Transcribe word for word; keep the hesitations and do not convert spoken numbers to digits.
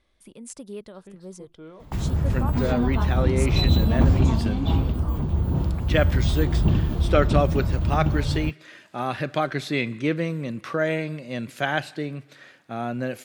The instigator of the visit. Different uh, retaliation and enemies. And chapter six starts off with hypocrisy, uh, hypocrisy in giving and praying and fasting, uh, and then it